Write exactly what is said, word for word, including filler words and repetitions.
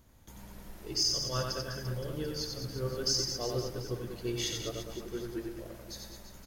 A somewhat acrimonious controversy followed the publication of Cooper's report.